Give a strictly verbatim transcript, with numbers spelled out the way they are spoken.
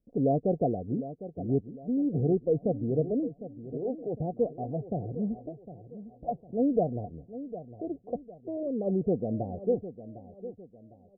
लकरका लागि यति धेरै पैसा दिएर पनि यो कोठाको अवस्था हेर्नुहोस्, नै डर लाग्ने। कस्तो नमिठो गन्ध आएको।